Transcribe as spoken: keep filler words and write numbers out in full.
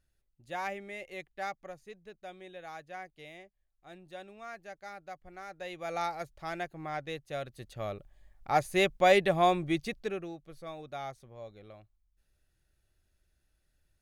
जाहिमे एकटा प्रसिद्ध तमिल राजाकेँ अनजनुआ जकाँ दफना दैवला स्थानक मादे चर्च छल आ से पढ़ि हम विचित्र रूपसँ उदास भऽ गेलहुँ।